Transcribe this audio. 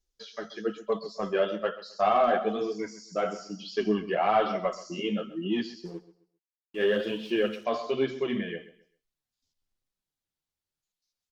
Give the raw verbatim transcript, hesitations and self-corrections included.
estimativa de quanto essa viagem vai custar e todas as necessidades assim, de seguro de viagem, vacina, visto. E aí a gente, eu te passo tudo isso por e-mail.